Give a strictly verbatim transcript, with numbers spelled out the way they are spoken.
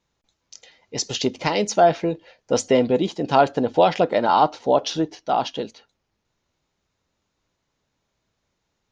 Es besteht kein Zweifel, dass der im Bericht enthaltene Vorschlag eine Art Fortschritt darstellt.